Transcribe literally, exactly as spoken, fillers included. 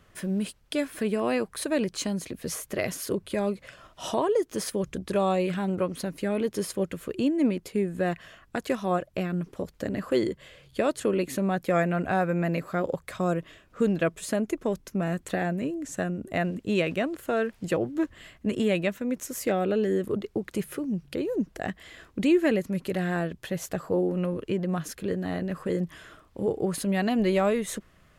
för mycket. För jag är också väldigt känslig för stress. Och jag har lite svårt att dra i handbromsen. För jag har lite svårt att få in i mitt huvud att jag har en pott energi. Jag tror liksom att jag är någon övermänniska och har hundra procent i pott med träning. Sen en egen för jobb. En egen för mitt sociala liv. Och det, och det funkar ju inte. Och det är ju väldigt mycket det här prestation och i den maskulina energin. Och, och som jag nämnde, jag är ju så